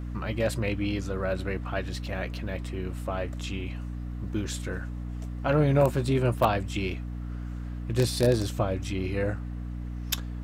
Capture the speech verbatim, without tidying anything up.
I guess maybe the Raspberry Pi just can't connect to five G booster. I don't even know if it's even five G. It just says it's five G here.